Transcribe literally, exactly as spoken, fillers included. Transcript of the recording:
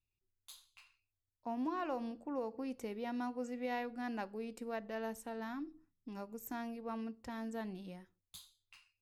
Omwalo omukulu okuyita ebyamaguzi bya Uganda guyitibwa Dar es Salaam nga gusangibwa mu Tanzania.